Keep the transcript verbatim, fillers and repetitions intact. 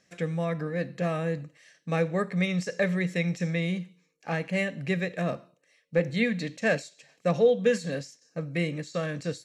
after Margaret died. My work means everything to me. I can't give it up. But you detest the whole business of being a scientist.